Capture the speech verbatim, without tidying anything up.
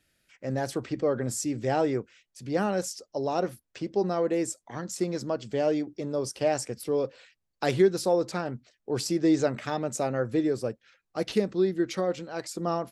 And that's where people are going to see value. To be honest, a lot of people nowadays aren't seeing as much value in those caskets. So I hear this all the time, or see these on comments on our videos like, I can't believe you're charging X amount